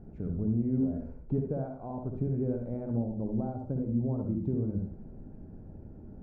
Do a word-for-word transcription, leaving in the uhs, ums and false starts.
Sure. When you right. get that opportunity at an animal, the last thing that you want to be doing is